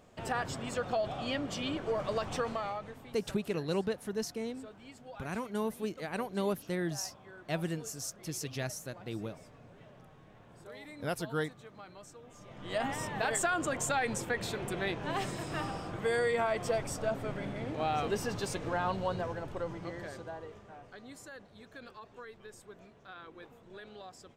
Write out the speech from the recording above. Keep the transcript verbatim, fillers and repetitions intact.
Attached, these are called E M G or electromyography. They tweak it a little bit for this game, but I don't know if we I don't know if there's evidence to suggest that they will. And that's a great... Yes, that sounds like science fiction to me. Very high-tech stuff over here. Wow. So this is just a ground one that we're going to put over here. Okay. So that it, uh, and you said you can operate this with uh, with limb loss of